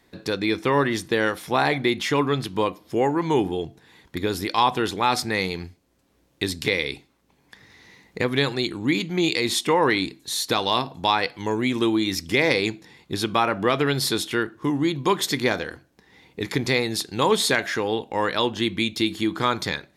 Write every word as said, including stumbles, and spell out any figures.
The authorities there flagged a children's book for removal because the author's last name is gay. Evidently, Read Me a Story, Stella, by Marie-Louise Gay, is about a brother and sister who read books together. It contains no sexual or L G B T Q content.